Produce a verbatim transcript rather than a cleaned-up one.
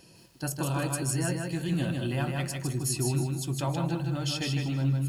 Das bereits sehr geringe Lärmexposition zu dauernden Hörschädigungen